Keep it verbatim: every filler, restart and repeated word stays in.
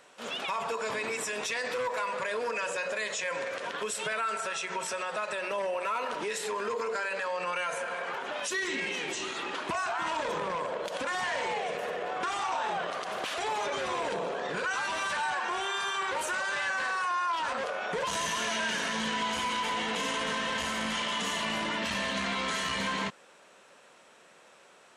Faptul că veniți în centru, ca împreună să trecem cu speranță și cu sănătate în nou an, este un lucru care ne onorează. cinci, patru, trei, doi, unu, la mulți ani!